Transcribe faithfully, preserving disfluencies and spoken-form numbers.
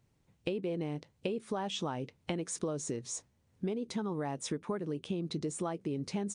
A bayonet, a flashlight, and explosives. Many tunnel rats reportedly came to dislike the intense